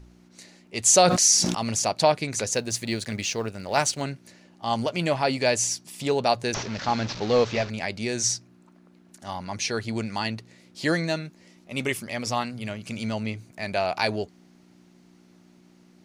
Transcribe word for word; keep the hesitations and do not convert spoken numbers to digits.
It sucks. I'm going to stop talking because I said this video is going to be shorter than the last one. Um, let me know how you guys feel about this in the comments below if you have any ideas. Um, I'm sure he wouldn't mind hearing them. Anybody from Amazon, you know, you can email me, and uh, I will